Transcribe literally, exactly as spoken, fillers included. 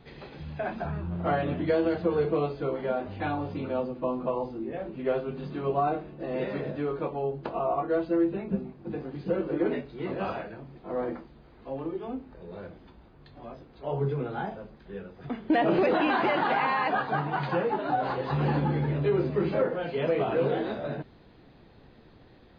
Alright, if you guys aren't totally opposed to it, we got countless emails and phone calls, and yeah. if you guys would just do it live, and yeah. we could do a couple uh, autographs and everything, then I think we'd be set. Is that good? Yeah. yeah. Alright. Oh, what are we doing? Live. Oh, that's oh, we're doing it live? That's, yeah, that's, that's what you just asked. It was for sure. Yeah, wait, really?